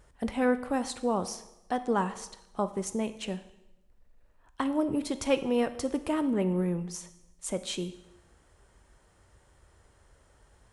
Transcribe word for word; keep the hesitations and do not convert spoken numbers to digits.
and her request was, at last, of this nature. "I want you to take me up to the gambling rooms," said she.